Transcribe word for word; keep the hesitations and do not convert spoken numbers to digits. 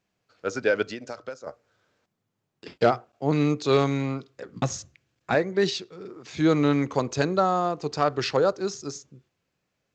Weißt du, der wird jeden Tag besser. Ja, und ähm, was eigentlich für einen Contender total bescheuert ist, ist